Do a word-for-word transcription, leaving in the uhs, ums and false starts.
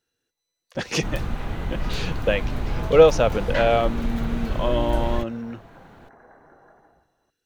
Okay. Thank you. What else happened? Um, on